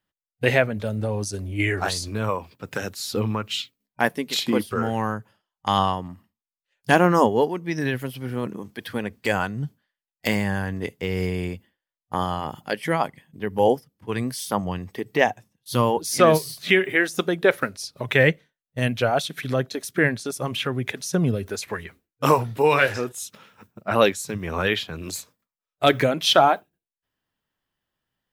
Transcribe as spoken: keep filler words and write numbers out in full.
They haven't done those in years. I know, but that's so much I think it cheaper. Puts more... Um, I don't know. What would be the difference between between a gun and a uh, a drug? They're both putting someone to death. So, so is... here here's the big difference, okay? And Josh, if you'd like to experience this, I'm sure we could simulate this for you. Oh boy, that's I like simulations. A gunshot